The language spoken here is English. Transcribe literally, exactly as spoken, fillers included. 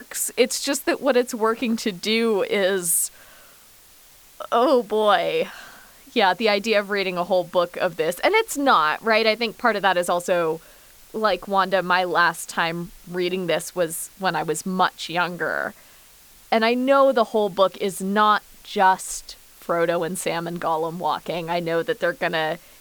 works. It's just that what it's working to do is, oh boy. Yeah, the idea of reading a whole book of this, and it's not, right? I think part of that is also, like Wanda, my last time reading this was when I was much younger. And I know the whole book is not just Frodo and Sam and Gollum walking. I know that they're going to